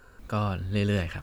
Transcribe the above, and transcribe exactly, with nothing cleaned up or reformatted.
ก็เรื่อยๆครับ